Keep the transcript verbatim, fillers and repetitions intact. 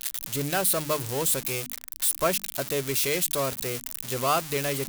ਜਿੰਨਾ ਸੰਭਵ ਹੋ ਸਕੇ ਸਪਸ਼ਟ ਅਤੇ ਵਿਸ਼ੇਸ਼ ਤੌਰ ਤੇ ਜਵਾਬ ਦੇਣਾ ਯਕੀਨੀ